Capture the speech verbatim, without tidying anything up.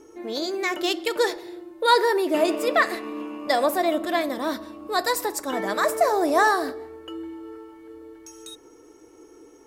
みんな結局我が身が一番。騙されるくらいなら私たちから騙しちゃおうよ。